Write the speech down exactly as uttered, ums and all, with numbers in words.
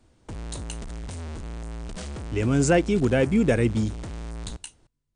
Lemon zaƙi guda biyu da rabi.